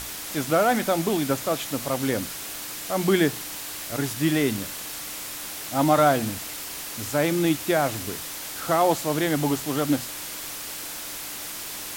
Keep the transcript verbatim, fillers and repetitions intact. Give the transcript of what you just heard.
И с дарами там было недостаточно проблем. Там были разделения, аморальность, взаимные тяжбы, хаос во время богослужебных